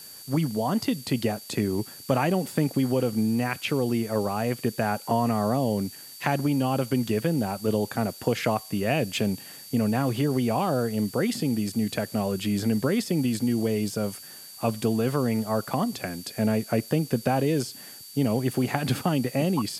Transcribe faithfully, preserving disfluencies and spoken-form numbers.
we wanted to get to, but I don't think we would have naturally arrived at that on our own had we not have been given that little kind of push off the edge. And, you know, now here we are embracing these new technologies and embracing these new ways of of delivering our content. And I, I think that that is, you know, if we had to find any